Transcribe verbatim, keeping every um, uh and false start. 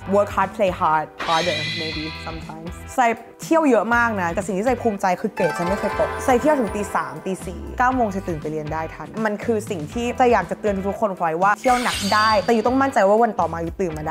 work hard play hard harder maybe sometimes ใส่เที่ยวเยอะมากนะแต่สิ่งที่ใส่ภูมิใจคือเกรดฉันไม่เคยตกใส่เที่ยวถึงตีสามตีสี่เก้าโมงจะตื่นไปเรียนได้ทันมันคือสิ่งที่จะอยากจะเตือนทุกคนไว้ว่าเที่ยวหนักได้แต่อยู่ต้องมั่นใจว่าวันต่อมาอยู่ตื่นมาได้